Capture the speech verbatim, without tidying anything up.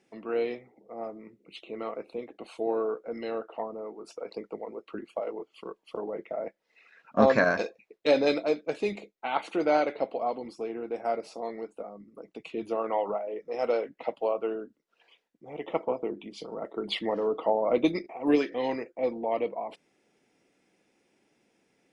Ombre, um, which came out, I think, before Americana was, I think, the one with Pretty Fly with for, for a white guy. Okay. Um, and then I, I think after that, a couple albums later, they had a song with um, like The Kids Aren't All Right. They had a couple other, they had a couple other decent records from what I recall. I didn't really own a lot of off